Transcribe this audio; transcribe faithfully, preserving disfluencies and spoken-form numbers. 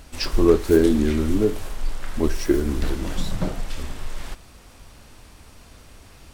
Çikolataya yenirler, boş çevirmezler.